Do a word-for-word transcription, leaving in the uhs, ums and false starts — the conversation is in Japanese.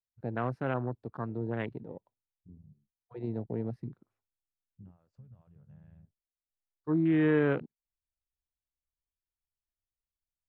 なんかなおさらもっと感動じゃないけど、うん。思い出に残りませんか？なあ、そういうのあるよね。そういう